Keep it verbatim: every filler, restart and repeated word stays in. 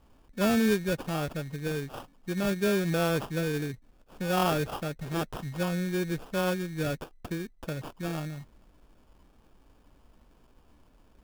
One was just hard to do. You know, go and uh, you know, I started to have to join the decided that to Tascana.